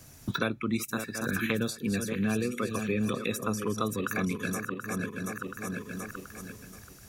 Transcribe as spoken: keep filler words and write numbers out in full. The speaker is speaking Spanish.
mostrar turistas extranjeros y nacionales recorriendo estas rutas volcánicas.